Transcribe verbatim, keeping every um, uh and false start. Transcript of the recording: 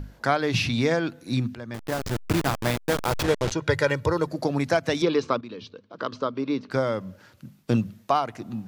cale și El implementează prin amendă acele măsuri pe care împreună cu comunitatea El le stabilește. Dacă am stabilit că în parc,